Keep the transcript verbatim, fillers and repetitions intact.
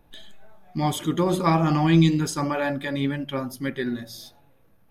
Mosquitoes are annoying in the summer and can even transmit illness.